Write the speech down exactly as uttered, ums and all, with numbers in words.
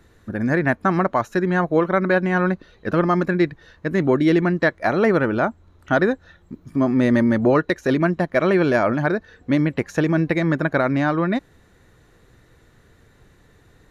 මෙතන හරි නැත්නම් මට පස්සේදී මෙයාව කෝල් කරන්න බෑනේ යාළුවනේ. එතකොට මම මෙතනදී එතන බොඩි එලිමන්ට් එකක් ඇරලා ඉවර වෙලා හරිද? මේ මේ මේ බෝල් ටෙක්ස් එලිමන්ට් එකක් ඇරලා ඉවරලා යාළුවනේ හරිද? මේ මේ ටෙක්ස් එලිමන්ට් එකෙන් මෙතන කරන්න යාළුවනේ